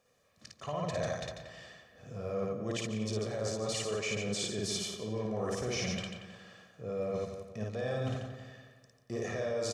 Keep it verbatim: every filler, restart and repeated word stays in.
contact, uh, which means it has less friction, it's, it's a little more efficient. Uh, and then it has